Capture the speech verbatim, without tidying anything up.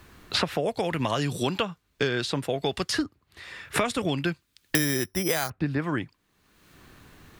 så foregår det meget i runder, øh, som foregår på tid. Første runde, øh, det er delivery.